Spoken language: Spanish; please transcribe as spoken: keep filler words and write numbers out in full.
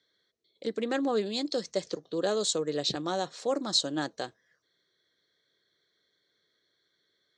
El primer movimiento está estructurado sobre la llamada forma sonata,